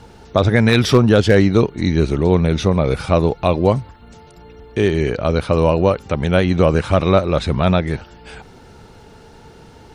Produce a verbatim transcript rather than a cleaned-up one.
Pasa que Nelson ya se ha ido y desde luego Nelson ha dejado agua, eh, ha dejado agua, también ha ido a dejarla la semana que...